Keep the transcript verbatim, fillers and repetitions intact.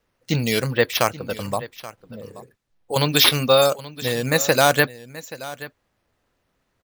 dinliyorum rap şarkılarından. Ee, onun dışında, onun dışında e, mesela rap mesela rap